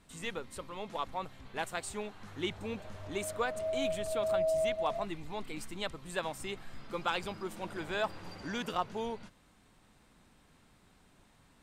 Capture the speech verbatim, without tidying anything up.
utiliser bah, tout simplement pour apprendre la traction, les pompes, les squats et que je suis en train d'utiliser pour apprendre des mouvements de calisthénie un peu plus avancés comme par exemple le front lever, le drapeau.